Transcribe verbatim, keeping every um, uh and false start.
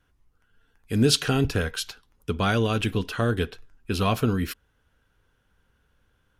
In this context, the biological target is often referred